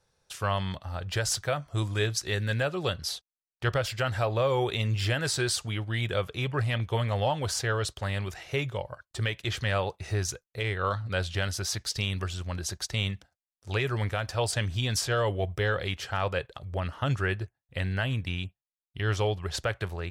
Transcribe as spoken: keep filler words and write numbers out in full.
from uh, Jessica, who lives in the Netherlands. Dear Pastor John, hello. In Genesis, we read of Abraham going along with Sarah's plan with Hagar to make Ishmael his heir. That's Genesis sixteen, verses one to sixteen. Later, when God tells him he and Sarah will bear a child at one hundred and ninety years old, respectively,